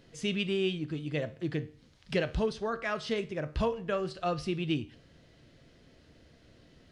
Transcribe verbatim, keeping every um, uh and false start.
C B D, you could you could you could get a post-workout shake to get a potent dose of C B D.